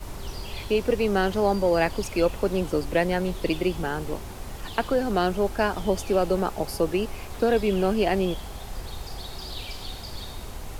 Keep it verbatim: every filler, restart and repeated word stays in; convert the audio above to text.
Jej prvým manželom bol rakúsky obchodník so zbraňami Friedrich Mandl. Ako jeho manželka hostila doma osoby, ktoré by mnohí ani